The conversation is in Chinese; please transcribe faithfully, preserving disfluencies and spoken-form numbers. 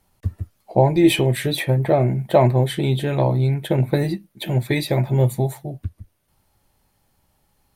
皇帝手持权杖，杖头是一只老鹰，正飞正飞向他们夫妇。